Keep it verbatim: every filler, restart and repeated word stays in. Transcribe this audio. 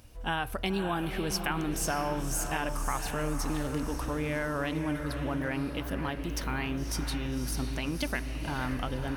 Uh, for anyone who has found themselves at a crossroads in their legal career, or anyone who's wondering if it might be time to do something different um, other than